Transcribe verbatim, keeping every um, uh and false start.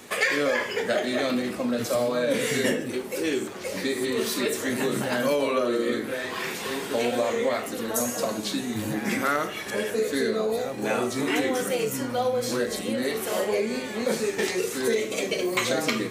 Yeah, got these young niggas coming at y'all ass. Big head shit, free good. Whole lot of it. Whole lot of boxes, nigga. I'm talking cheese, nigga. Huh? Feel I didn't want to say it's too low. Wet, nigga.